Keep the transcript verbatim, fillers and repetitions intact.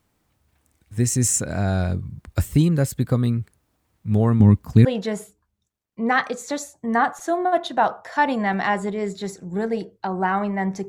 this is uh, a theme that's becoming more and more clear. Just not, it's just not so much about cutting them as it is just really allowing them to